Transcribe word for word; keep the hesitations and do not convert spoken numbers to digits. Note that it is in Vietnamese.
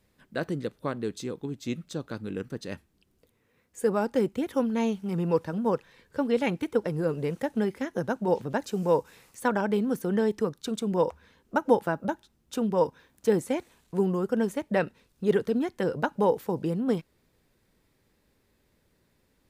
đã thành lập khoa điều trị hậu covid mười chín cho cả người lớn và trẻ em. Dự báo thời tiết hôm nay ngày mười một tháng một, không khí lạnh tiếp tục ảnh hưởng đến các nơi khác ở Bắc Bộ và Bắc Trung Bộ, sau đó đến một số nơi thuộc Trung Trung Bộ. Bắc Bộ và Bắc Trung Bộ trời rét, vùng núi có nơi rét đậm, nhiệt độ thấp nhất ở Bắc Bộ phổ biến mười